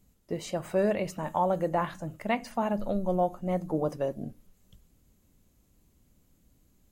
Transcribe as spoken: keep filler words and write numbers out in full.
De sjauffeur is nei alle gedachten krekt foar it ûngelok net goed wurden.